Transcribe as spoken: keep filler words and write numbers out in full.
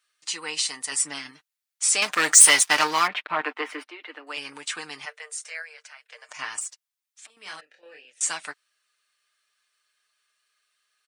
situations as men. Sandberg says that a large part of this is due to the way in which women have been stereotyped in the past. Female employees suffer